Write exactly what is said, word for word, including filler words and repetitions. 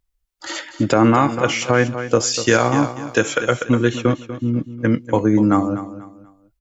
Danach erscheint das Jahr der Veröffentlichung im Original.